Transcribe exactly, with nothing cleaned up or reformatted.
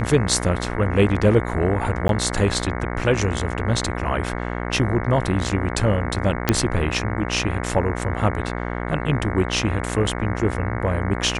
convinced that when Lady Delacour had once tasted the pleasures of domestic life, she would not easily return to that dissipation which she had followed from habit, and into which she had first been driven by a mixture